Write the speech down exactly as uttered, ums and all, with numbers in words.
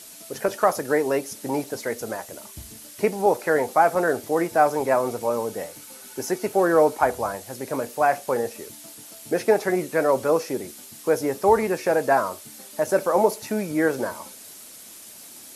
which cuts across the Great Lakes beneath the Straits of Mackinac. Capable of carrying five hundred forty thousand gallons of oil a day, the sixty-four-year-old pipeline has become a flashpoint issue. Michigan Attorney General Bill Schuette, who has the authority to shut it down, has said for almost two years now